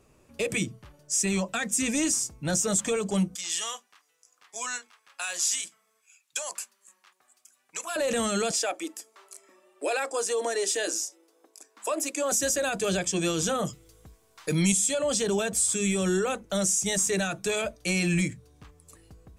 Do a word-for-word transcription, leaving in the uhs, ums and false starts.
Et puis, c'est un activiste dans le sens que le compte qui gens pour agir. Donc, nous allons dans l'autre chapitre. Voilà cause au moins des chaises. Faut dire que ancien sénateur Jacques Chauverjean, monsieur Longe doit être sur l'autre ancien sénateur élu.